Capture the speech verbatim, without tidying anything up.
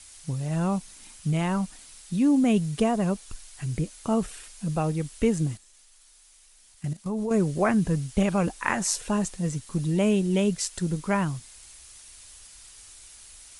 Well, now you may get up and be off about your business. And away went the devil as fast as he could lay legs to the ground.